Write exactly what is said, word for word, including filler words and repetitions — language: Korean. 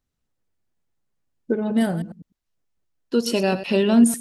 그러면 또 제가 밸런스